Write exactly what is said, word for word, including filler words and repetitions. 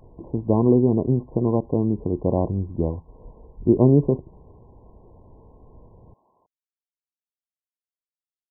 zdánlivě neinscenovatelných literárních děl. I oni se